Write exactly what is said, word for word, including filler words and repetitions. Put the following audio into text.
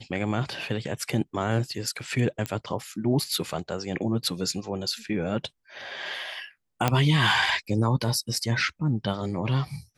nicht mehr gemacht. Vielleicht als Kind mal dieses Gefühl, einfach drauf loszufantasieren, ohne zu wissen, wohin es führt. Aber ja, genau das ist ja spannend daran, oder?